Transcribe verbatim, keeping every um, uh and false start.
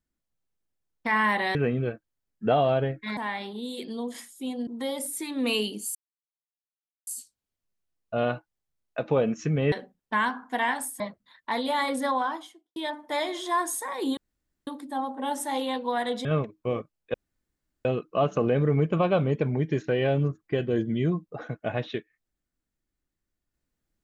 Cara, Ainda. Da hora, hein? sair no fim desse mês, Ah, é, pô, é nesse mês. tá? Pra sair. Aliás, eu acho que até já saiu, que tava pra sair agora de. Não, pô. Eu, nossa, eu lembro muito vagamente, é muito isso aí, é anos que é dois mil, acho.